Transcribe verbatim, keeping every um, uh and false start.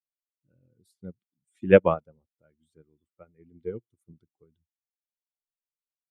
Eee, üstüne file badem hatta güzel olur. Ben elimde yoktu, fındık koydum.